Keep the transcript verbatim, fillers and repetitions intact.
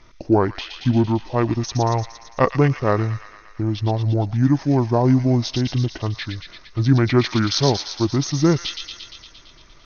Quite, he would reply with a smile, at length adding, there is not a more beautiful or valuable estate in the country, as you may judge for yourself, for this is it.